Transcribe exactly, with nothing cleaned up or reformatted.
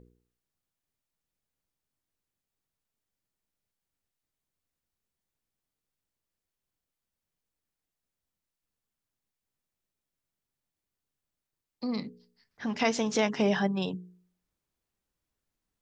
嗯，很开心今天可以和你